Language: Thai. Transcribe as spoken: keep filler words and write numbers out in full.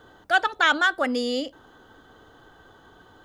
ก็ต้องตามมากกว่านี้